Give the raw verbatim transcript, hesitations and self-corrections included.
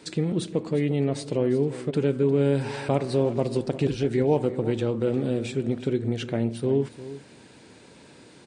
Wszystkim uspokojenie nastrojów, które były bardzo, bardzo takie żywiołowe, powiedziałbym, wśród niektórych mieszkańców.